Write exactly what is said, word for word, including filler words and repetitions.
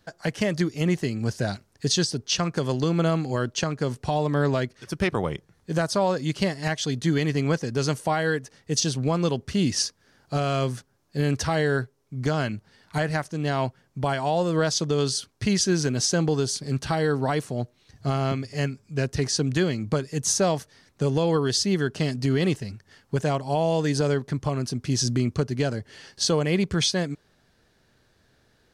I can't do anything with that. It's just a chunk of aluminum or a chunk of polymer. Like it's a paperweight. That's all. You can't actually do anything with it. It doesn't fire. It, it's just one little piece of an entire gun. I'd have to now buy all the rest of those pieces and assemble this entire rifle, um, and that takes some doing. But itself, the lower receiver can't do anything without all these other components and pieces being put together. So an eighty percent